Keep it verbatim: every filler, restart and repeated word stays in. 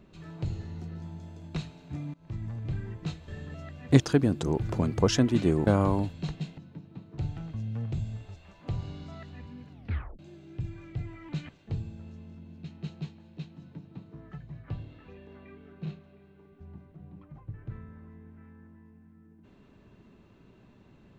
Et très bientôt pour une prochaine vidéo. Ciao.